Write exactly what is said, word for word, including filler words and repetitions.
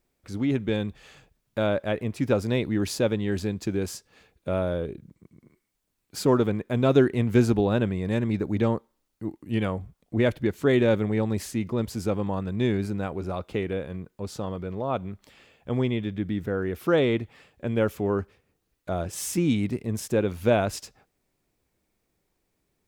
because we had been uh, at, in two thousand eight, we were seven years into this uh, sort of an, another invisible enemy, an enemy that we don't, you know, we have to be afraid of, and we only see glimpses of them on the news, and that was Al-Qaeda and Osama bin Laden. And we needed to be very afraid, and therefore uh, seed instead of vest